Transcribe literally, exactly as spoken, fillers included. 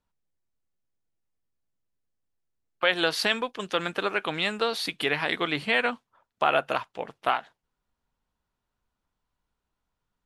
Pues los Zenbu puntualmente los recomiendo si quieres algo ligero para transportar.